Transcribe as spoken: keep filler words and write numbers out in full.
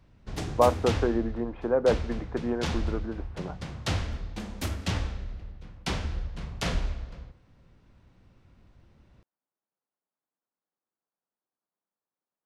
Varsa söyleyebileceğim bir şeyler, belki birlikte bir yemek uydurabiliriz sana.